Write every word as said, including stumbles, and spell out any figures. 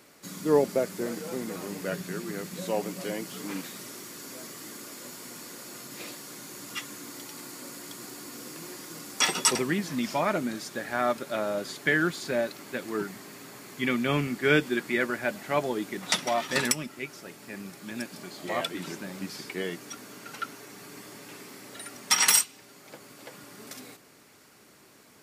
They're all back there in the cleaner room back there. We have solvent tanks and well, the reason he bought them is to have a spare set that were, you know, known good that if he ever had trouble, he could swap in. It only takes like ten minutes to swap yeah, these things. Piece of cake.